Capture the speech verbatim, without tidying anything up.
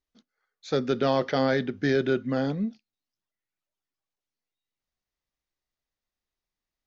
said the dark-eyed, bearded man.